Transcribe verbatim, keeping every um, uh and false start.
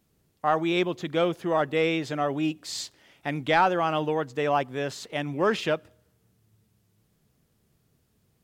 Are we able to go through our days and our weeks and gather on a Lord's Day like this and worship